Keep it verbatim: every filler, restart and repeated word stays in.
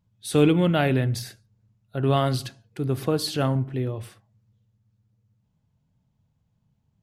Solomon Islands advanced to the first round playoff.